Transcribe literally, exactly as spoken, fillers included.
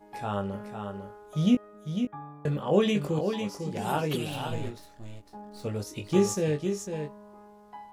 Kana, Kana. I, I, im Aulikus, Aulikus, Jarius, Solos Igisse, Gisse,